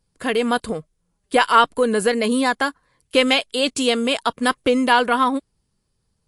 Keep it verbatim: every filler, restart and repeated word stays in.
کھڑے مت ہوں۔ کیا آپ کو نظر نہیں آتا کہ میں اے ٹی ایم میں اپنا پن ڈال رہا ہوں؟